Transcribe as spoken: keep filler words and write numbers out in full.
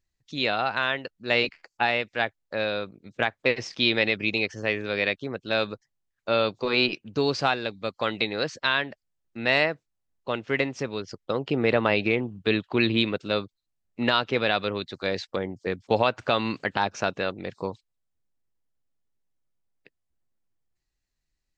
किया and like I practice की मैंने ब्रीदिंग एक्सरसाइज वगैरह की मतलब अ, कोई दो साल लगभग कॉन्टिन्यूअस एंड मैं कॉन्फिडेंस से बोल सकता हूँ कि मेरा माइग्रेन बिल्कुल ही मतलब ना के बराबर हो चुका है इस पॉइंट पे बहुत कम अटैक्स आते हैं अब मेरे को।